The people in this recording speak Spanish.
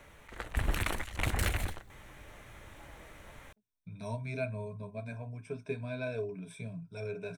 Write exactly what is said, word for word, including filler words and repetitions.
No, mira, no, no manejo mucho el tema de la devolución. La verdad